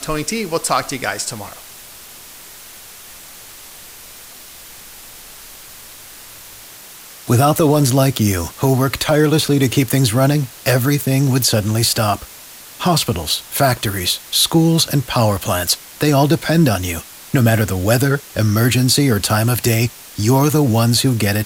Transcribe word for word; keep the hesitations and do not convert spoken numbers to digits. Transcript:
Tony T. We'll talk to you guys tomorrow. Without the ones like you, who work tirelessly to keep things running, everything would suddenly stop. Hospitals, factories, schools, and power plants, they all depend on you. No matter the weather, emergency, or time of day, you're the ones who get it